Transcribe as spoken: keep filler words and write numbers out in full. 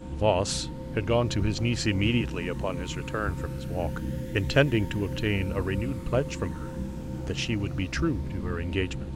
Voss had gone to his niece immediately upon his return from his walk, intending to obtain a renewed pledge from her that she would be true to her engagement.